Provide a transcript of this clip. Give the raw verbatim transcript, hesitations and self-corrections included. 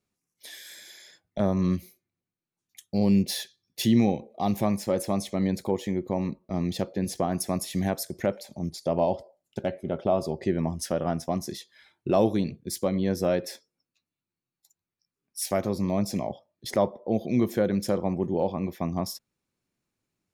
Ähm, und Timo, Anfang zwanzig zwanzig bei mir ins Coaching gekommen. Ähm, ich habe den zweiundzwanzig im Herbst gepreppt und da war auch direkt wieder klar, so okay, wir machen zwanzig dreiundzwanzig. Laurin ist bei mir seit zwanzig neunzehn auch. Ich glaube auch ungefähr dem Zeitraum, wo du auch angefangen hast.